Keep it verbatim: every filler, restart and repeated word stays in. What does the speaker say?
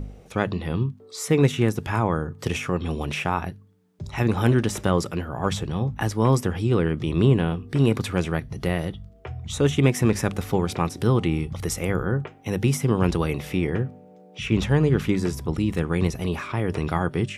threaten him, saying that she has the power to destroy him in one shot. Having hundreds of spells under her arsenal, as well as their healer, being Mina, being able to resurrect the dead. So she makes him accept the full responsibility of this error, and the Beast Tamer runs away in fear. She internally refuses to believe that Rain is any higher than garbage,